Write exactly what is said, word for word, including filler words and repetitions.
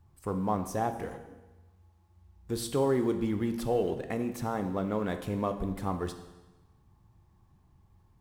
for months after. The story would be retold any time La Nonna came up in conversation.